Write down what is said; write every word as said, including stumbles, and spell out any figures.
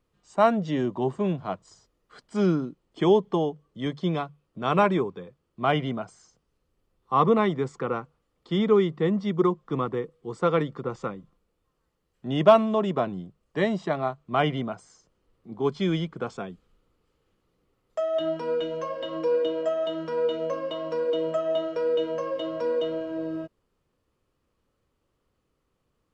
さんじゅうごふん発、普通、京都、行きがなな両で参ります。危ないですから、黄色い点字ブロックまでお下がりください。にばん乗り場に電車が参ります。ご注意ください。